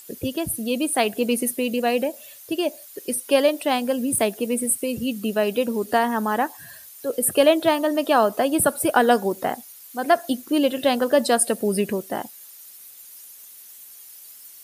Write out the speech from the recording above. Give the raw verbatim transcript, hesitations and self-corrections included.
तो ठीक है, ये भी साइड के बेसिस पे ही डिवाइड है। ठीक है, तो स्केलेन ट्रायंगल भी साइड के बेसिस पे ही डिवाइडेड होता है हमारा। तो स्केलेन ट्रायंगल में क्या होता है, ये सबसे अलग होता है, मतलब इक्विलैटरल ट्रायंगल का जस्ट अपोजिट होता है।